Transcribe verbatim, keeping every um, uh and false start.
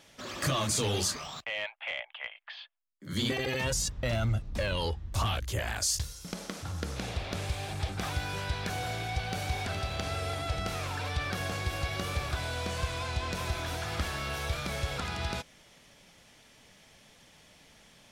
consoles, and pancakes. The S M L Podcast.